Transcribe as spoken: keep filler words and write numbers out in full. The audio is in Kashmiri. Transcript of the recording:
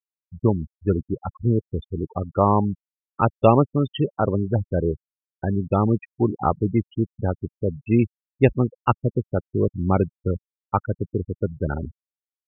جۆم ضِلعہٕ کہِ اکھنوٗر تحصیلُک اکھ گام۔ اَتھ گامَس منٛز چھِ اَرونٛزاہ گَرٕ۔ اَمہِ گامٕچ کُل آبٲدی چھِ ترے ہتھ ژتجی، یَتھ منٛز اکھ ہتھ ستَشیٖتھ مرد تہٕ اکھ ہتھ ترٗسَتتھ زنانہٕ۔